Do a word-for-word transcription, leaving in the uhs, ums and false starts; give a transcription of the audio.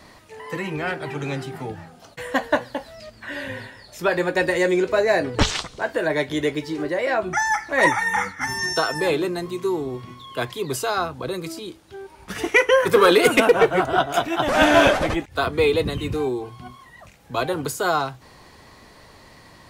Teringat aku dengan Ciko. Sebab dia makan tak ayam minggu lepas kan? Patutlah kaki dia kecil macam ayam kan? Tak balance nanti tu. Kaki besar, badan kecil. Betul balik. Tak balance nanti tu. Badan besar,